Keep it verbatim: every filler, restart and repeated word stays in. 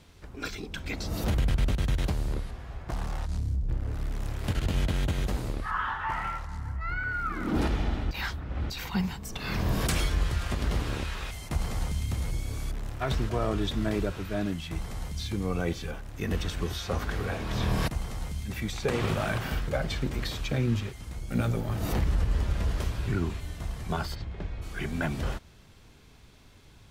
Nothing to get it. Yeah, to find that stone. As the world is made up of energy, sooner or later, the energies will self-correct. And if you save a life, you actually exchange it for another one. You must remember.